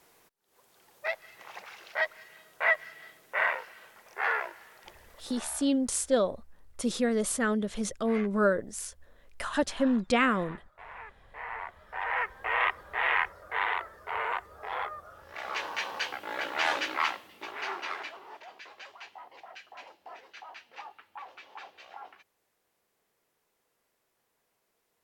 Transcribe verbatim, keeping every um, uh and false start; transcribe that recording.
He seemed still to hear the sound of his own words. Cut him down.